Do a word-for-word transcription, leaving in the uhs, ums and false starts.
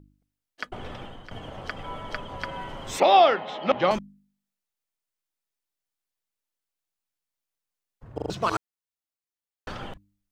Swords! No jump! Spot.